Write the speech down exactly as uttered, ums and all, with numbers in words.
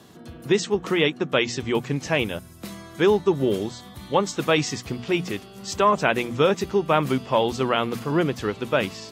This will create the base of your container. Build the walls. Once the base is completed, start adding vertical bamboo poles around the perimeter of the base.